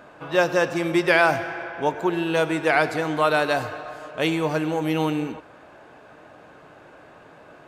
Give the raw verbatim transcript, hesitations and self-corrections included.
محدثة بدعة وكل بدعة ضلالة. أيها المؤمنون،